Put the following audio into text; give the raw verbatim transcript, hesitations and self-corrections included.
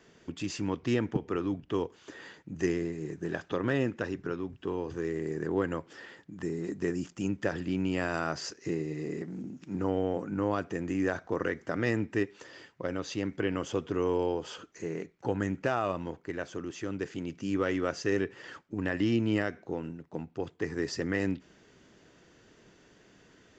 muchísimo tiempo, producto de, de las tormentas y productos de, de bueno, de, de distintas líneas eh, no, no atendidas correctamente. Bueno, siempre nosotros eh, comentábamos que la solución definitiva iba a ser una línea con, con postes de cemento